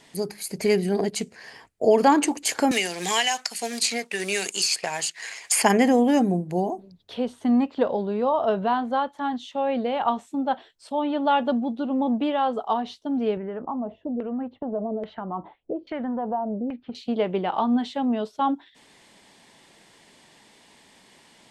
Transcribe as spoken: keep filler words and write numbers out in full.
Uzatıp, işte, televizyonu açıp oradan çok çıkamıyorum. Hâlâ kafamın içinde dönüyor işler. Sende de oluyor mu bu? Kesinlikle oluyor. Eee, ben zaten şöyle, aslında son yıllarda bu durumu biraz aştım diyebilirim ama şu durumu hiçbir zaman aşamam. İş yerinde ben bir kişiyle bile anlaşamıyorsam